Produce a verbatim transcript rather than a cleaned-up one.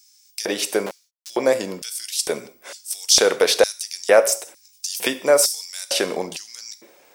Gerichten ohnehin befürchten. Forscher bestätigen jetzt, die Fitness von Mädchen und Jungen